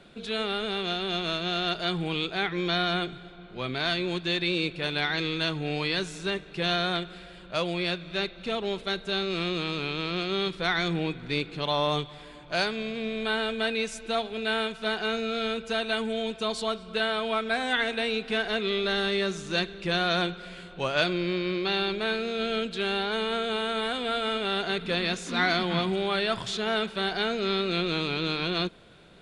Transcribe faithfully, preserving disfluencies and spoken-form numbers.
جاءه الأعمى وما يدريك لعله يزكى أو يذكر فتنفعه الذكرى أما من استغنى فأنت له تصدى وما عليك ألا يزكى وأما من جاءك يسعى وهو يخشى فأنت